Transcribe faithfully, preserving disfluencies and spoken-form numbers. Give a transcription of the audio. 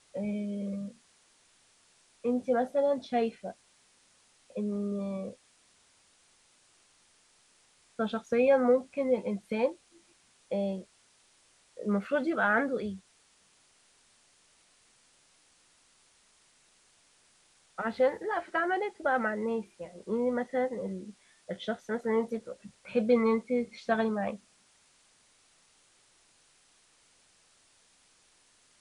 آه، انت مثلا شايفة ان كشخصيا ممكن الانسان آه، المفروض يبقى عنده ايه عشان لا في تعاملاته بقى مع الناس، يعني ايه مثلا ال- الشخص مثلا انت تحبي ان انت تشتغلي معاه.